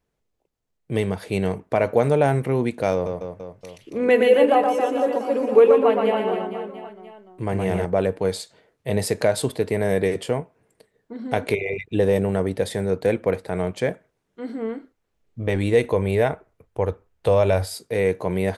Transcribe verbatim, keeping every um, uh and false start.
Me imagino. ¿Para cuándo la han reubicado? Me dieron la opción de coger un vuelo mañana. Mañana, vale, pues en ese caso usted tiene derecho a Ujú, que le den una habitación de hotel por esta noche, ujú. bebida y comida por todas las eh, comidas